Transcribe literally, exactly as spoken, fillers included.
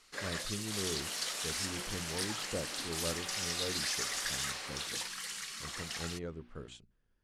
My opinion is that he would pay more respect to a letter from a lady such as than from any other person.